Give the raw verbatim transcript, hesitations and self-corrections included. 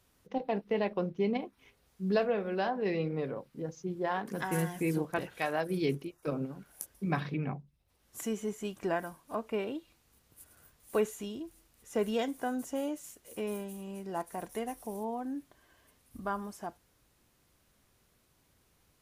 esta cartera contiene bla, bla, bla de dinero. Y así ya no tienes Ah, que dibujar súper. cada billetito, ¿no? Imagino. Sí, sí, sí, claro. Ok. Pues sí. Sería entonces eh, la cartera con... Vamos a